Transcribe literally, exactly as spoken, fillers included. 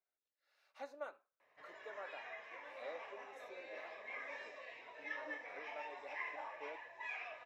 하지만 그때마다 에플리스에 대한 인류 멸망에 대한 공포에